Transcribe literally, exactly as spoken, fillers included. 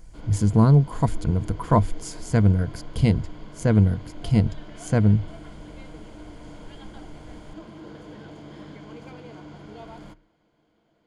Missus Lionel Crofton of the Crofts, Sevenoaks, Kent, Sevenoaks, Kent, seven.